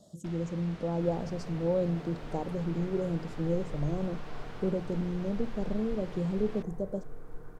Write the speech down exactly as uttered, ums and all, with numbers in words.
Si quieres ser un payaso, sino en tus tardes libres, en tus fines de semana, pero termina tu carrera, que es algo que a ti te apasiona.